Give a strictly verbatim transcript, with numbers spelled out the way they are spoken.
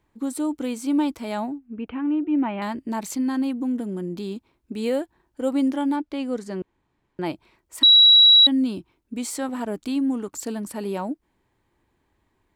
जिगुजौ ब्रैजि मायथाइयाव, बिथांनि बिमाया नारसिन्नानै बुंदोंमोन दि बियो रबिन्द्रनाथ टैग'रजों लुजानाय शान्तिनिकेतननि बिश्व भारती मुलुग सोलोंसालियाव।